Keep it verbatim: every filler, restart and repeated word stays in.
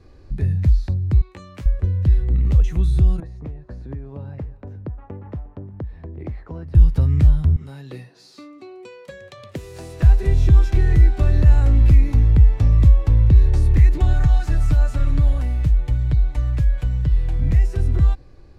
Без. Ночь в узоры снег свивает, их кладет она на лес. Спят речушки и полянки, спит морозец озорной. Месяц бро...